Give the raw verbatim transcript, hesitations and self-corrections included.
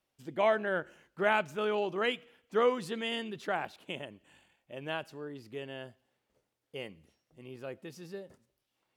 The gardener grabs the old rake, throws him in the trash can, and that's where he's going to end. And he's like, this is it.